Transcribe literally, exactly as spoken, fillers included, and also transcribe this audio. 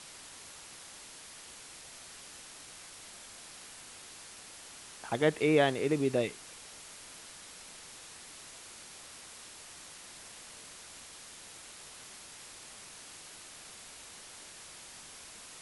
حاجات ايه يعني؟ ايه اللي بيضايق؟